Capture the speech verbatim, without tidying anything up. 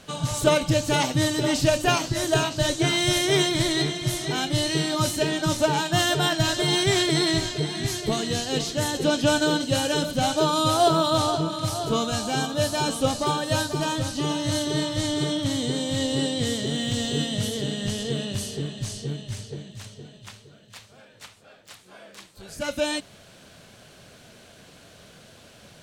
سالك تحویل میشه تحت لغدگی امیری حسین و فعل ملمی پای عشق تو جنون گرفتم و تو بزن به دست و پایم زنجیر تو صفحه